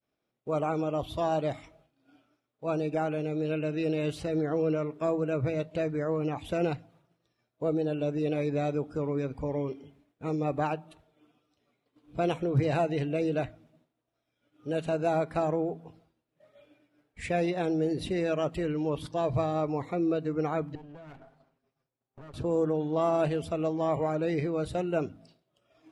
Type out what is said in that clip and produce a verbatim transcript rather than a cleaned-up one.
والعمل الصالح، وأن يجعلنا من الذين يستمعون القول فيتبعون أحسنه، ومن الذين إذا ذكروا يذكرون. أما بعد، فنحن في هذه الليلة نتذاكر شيئا من سيرة المصطفى محمد بن عبد الله رسول الله صلى الله عليه وسلم،